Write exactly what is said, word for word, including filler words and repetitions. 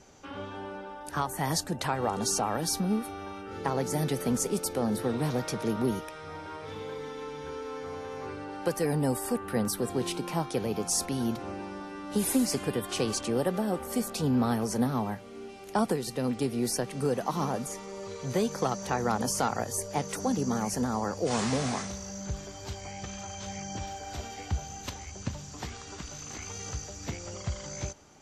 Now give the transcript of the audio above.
How fast could Tyrannosaurus move? Alexander thinks its bones were relatively weak. But there are no footprints with which to calculate its speed. He thinks it could have chased you at about fifteen miles an hour. Others don't give you such good odds. They clock Tyrannosaurus at twenty miles an hour or more.